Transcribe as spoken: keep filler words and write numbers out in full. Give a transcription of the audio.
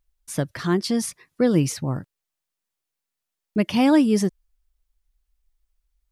subconscious release work. Michaela uses